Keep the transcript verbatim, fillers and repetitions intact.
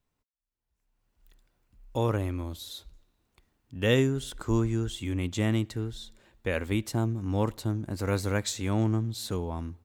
Oremus. Deus cuius unigenitus per vitam mortem et resurrectionem suam